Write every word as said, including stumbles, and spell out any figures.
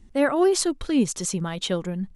They are always so pleased to see my children.